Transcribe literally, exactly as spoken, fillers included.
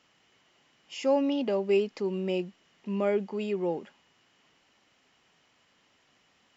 show me the way to May Mergui Road